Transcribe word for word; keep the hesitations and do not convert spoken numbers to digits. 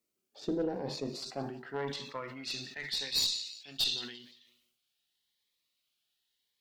Similar assets can be created by using excess antimony.